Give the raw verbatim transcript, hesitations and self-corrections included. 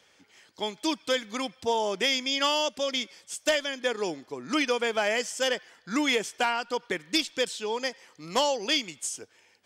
con tutto il gruppo dei Minopoli, Steven Del Ronco. Lui doveva essere, lui è stato per dispersione no limits.